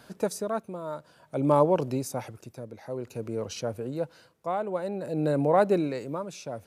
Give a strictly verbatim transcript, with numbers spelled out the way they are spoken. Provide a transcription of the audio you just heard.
التفسيرات مع الماوردي صاحب الكتاب الحاوي الكبير الشافعية قال وإن أن مراد الإمام الشافعي